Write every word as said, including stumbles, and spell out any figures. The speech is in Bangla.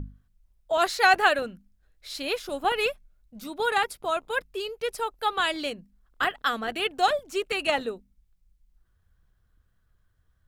অসাধারণ! শেষ ওভারে যুবরাজ পরপর তিনটে ছক্কা মারলেন আর আমাদের দল জিতে গেল।